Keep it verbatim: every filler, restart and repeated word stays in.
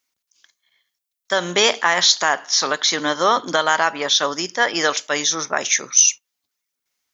També ha estat seleccionador de l'Aràbia Saudita i dels Països Baixos.